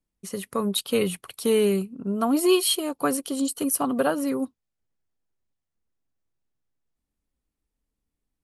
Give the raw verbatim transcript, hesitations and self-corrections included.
de pão de queijo, porque não existe, é coisa que a gente tem só no Brasil.